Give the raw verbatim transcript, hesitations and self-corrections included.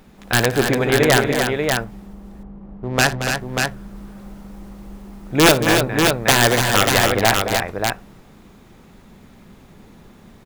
อ่านหนังสือพิมพ์วันนี้หรือยังวันนี้หรือยังรู้ไหมรู้ไหมเรื่องเรื่องเรื่องกลายเป็นข่าวใหญ่ไปแล้วใหญ่ไปแล้ว